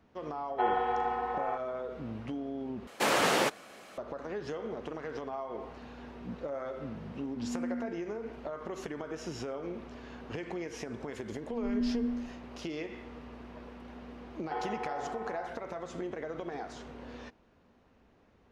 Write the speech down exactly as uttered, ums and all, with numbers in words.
Regional uh, do, da quarta região, a turma regional uh, do, de Santa Catarina, uh, proferiu uma decisão reconhecendo com efeito vinculante que, naquele caso concreto, tratava sobre uma empregada doméstica.